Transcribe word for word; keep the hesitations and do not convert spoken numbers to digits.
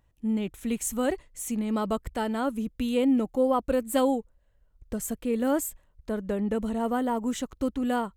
नेटफ्लिक्सवर सिनेमा बघताना व्ही.पी.एन. नको वापरत जाऊ. तसं केलंस तर दंड भरावा लागू शकतो तुला.